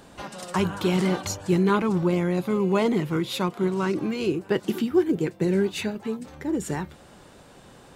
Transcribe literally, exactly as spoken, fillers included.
I get it. You're not a wherever, whenever shopper like me. But if you want to get better at shopping, go to Zapp.